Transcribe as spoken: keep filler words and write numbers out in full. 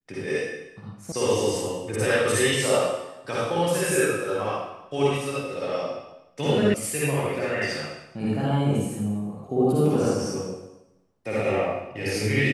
て、あ、そうそうそうそう。でさ、やっぱ全員さ、学校の先生だったら、まあ、法律だったから、どんなにせんまんもいかないじゃん。行かないです。その、校長とかだと。そうそう。だから、いや、すごい